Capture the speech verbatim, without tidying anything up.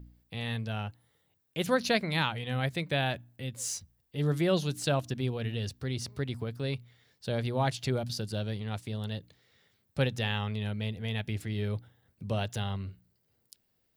And uh, it's worth checking out. You know, I think that it's it reveals itself to be what it is pretty pretty quickly. So if you watch two episodes of it, you're not feeling it, put it down. You know, it may, it may not be for you. But um,